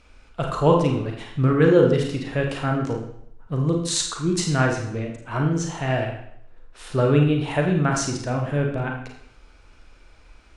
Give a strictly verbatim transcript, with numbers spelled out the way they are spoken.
Accordingly, Marilla lifted her candle and looked scrutinizingly at Anne's hair, flowing in heavy masses down her back.